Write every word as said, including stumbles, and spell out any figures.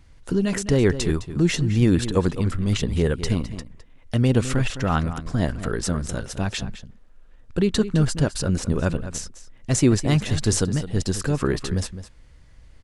For the next day or two, Lucian mused over the information he had obtained, and made a fresh drawing of the plan for his own satisfaction. But he took no steps on this new evidence, as he was anxious to submit his discoveries to Miss